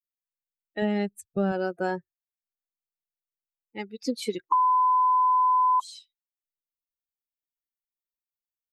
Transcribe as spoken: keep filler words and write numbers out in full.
Evet, bu arada. Ya bütün çürük